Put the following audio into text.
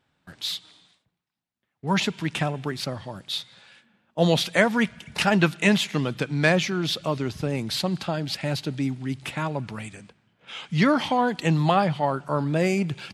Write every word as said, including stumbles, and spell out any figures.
hearts. Worship recalibrates our hearts. Almost every kind of instrument that measures other things sometimes has to be recalibrated. Your heart and my heart are made